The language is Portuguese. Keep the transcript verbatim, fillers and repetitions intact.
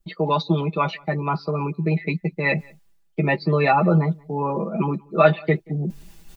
que eu gosto muito, eu acho que a animação é muito bem feita, que é Kimetsu no Yaiba, né? Tipo, é muito, eu acho que é, tipo,